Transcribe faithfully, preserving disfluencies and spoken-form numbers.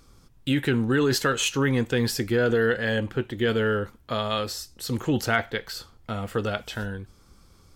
you can really start stringing things together and put together uh, some cool tactics uh, for that turn.